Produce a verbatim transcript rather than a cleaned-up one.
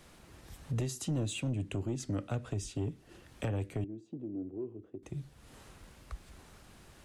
Destination du tourisme appréciée, elle accueille aussi de nombreux retraités.